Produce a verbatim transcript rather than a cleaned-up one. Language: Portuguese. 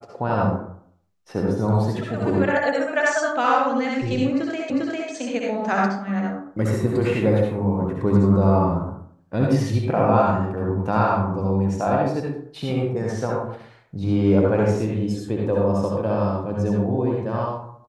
com ela? Vocês vão ser tipo. Eu fui pra, eu fui pra São Paulo, né? Fiquei muito tempo, muito tempo sem ter contato com ela. Mas você tentou chegar, tipo, depois de mandar. Antes de ir pra lá, né? Perguntar, mandar uma mensagem, você tinha a intenção de aparecer de supetão lá só pra, pra dizer um oi e tal?